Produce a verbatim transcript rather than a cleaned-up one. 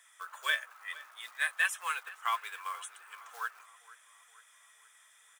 or quit. And you, that, that's one of the probably the most important